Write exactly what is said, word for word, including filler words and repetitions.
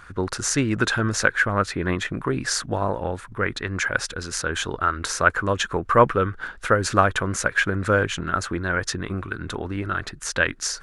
to see that homosexuality in ancient Greece, while of great interest as a social and psychological problem, throws light on sexual inversion as we know it in England or the United States.